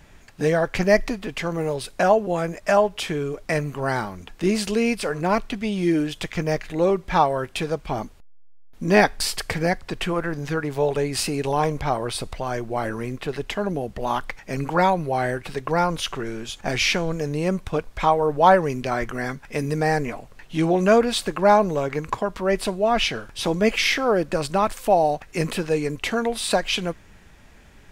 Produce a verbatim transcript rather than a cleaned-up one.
They are connected to terminals L one, L two, and ground. These leads are not to be used to connect load power to the pump. Next, connect the two hundred thirty volt A C line power supply wiring to the terminal block and ground wire to the ground screws as shown in the input power wiring diagram in the manual. You will notice the ground lug incorporates a washer, so make sure it does not fall into the internal section of